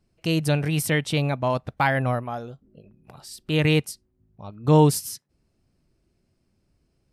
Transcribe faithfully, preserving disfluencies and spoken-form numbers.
decades on researching about the paranormal, mga spirits, mga ghosts.